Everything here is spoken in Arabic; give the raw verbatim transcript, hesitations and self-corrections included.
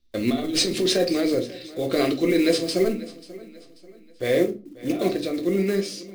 ما بلس فور ساعة ما نزل هو كان عند كل الناس مثلا، فاهم؟ لا ما كانش عند كل الناس.